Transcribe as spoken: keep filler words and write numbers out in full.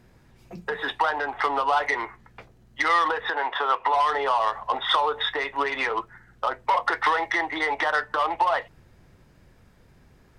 This is Brendan from the Lagan. You're listening to the Blarney Hour on Solid State Radio. Now buck a drink into you and get her done, boy.